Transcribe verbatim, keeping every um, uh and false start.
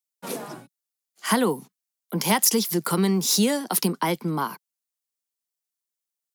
Hallo und herzlich willkommen hier auf dem Alten Markt.